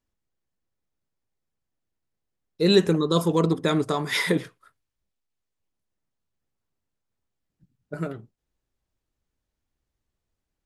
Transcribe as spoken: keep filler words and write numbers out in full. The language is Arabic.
قلة النظافة برضو بتعمل طعم حلو.